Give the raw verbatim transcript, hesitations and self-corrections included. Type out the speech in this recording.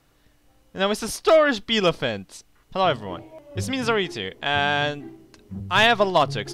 Now it's a storage Bielefeld. Hello everyone, it's me Zorito, and I have a lot to explain.